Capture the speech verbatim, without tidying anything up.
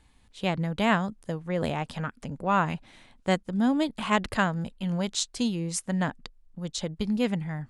She had no doubt, though really I cannot think why, that the moment had come in which to use the nut which had been given her.